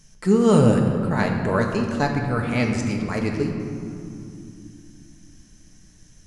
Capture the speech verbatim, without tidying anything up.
Good, cried Dorothy, clapping her hands delightedly.